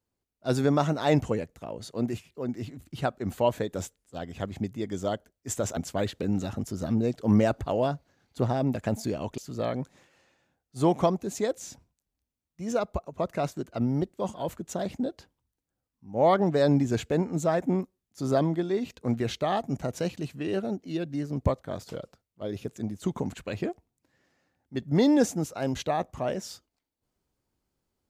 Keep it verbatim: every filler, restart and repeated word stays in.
Also wir machen ein Projekt draus. Und ich, und ich, ich habe im Vorfeld, das sage ich, habe ich mit dir gesagt, ist das an zwei Spendensachen zusammengelegt, um mehr Power zu haben. Da kannst du ja auch zu sagen. So kommt es jetzt. Dieser Podcast wird am Mittwoch aufgezeichnet. Morgen werden diese Spendenseiten zusammengelegt und wir starten tatsächlich, während ihr diesen Podcast hört, weil ich jetzt in die Zukunft spreche, mit mindestens einem Startpreis